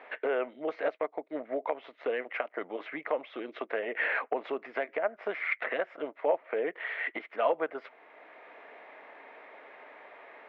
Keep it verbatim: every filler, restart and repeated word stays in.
äh, musst erstmal gucken, wo kommst du zu deinem Shuttlebus, wie kommst du ins Hotel und so. Dieser ganze Stress im Vorfeld, ich glaube, das